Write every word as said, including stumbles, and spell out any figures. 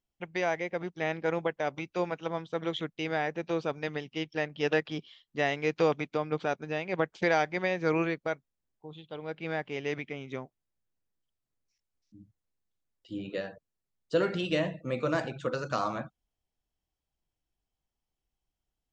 Trip पे आगे कभी प्लान करूं, बट अभी तो मतलब हम सब लोग छुट्टी में आए थे तो सबने मिलके ही प्लान किया था कि जाएंगे, तो अभी तो हम लोग साथ में जाएंगे, बट फिर आगे मैं जरूर एक बार कोशिश करूंगा कि मैं अकेले भी कहीं जाऊं। ठीक है, चलो ठीक है, मेरे को ना एक छोटा सा काम है।